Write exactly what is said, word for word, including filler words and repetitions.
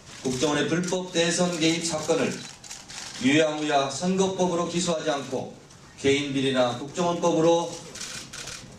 국정원의 불법 대선 개입 사건을 유야무야 선거법으로 기소하지 않고 개인비리나 국정원법으로